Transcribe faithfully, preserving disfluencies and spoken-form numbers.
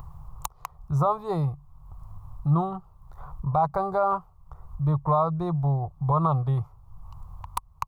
Janvier num bakanga be kula be bo bonande.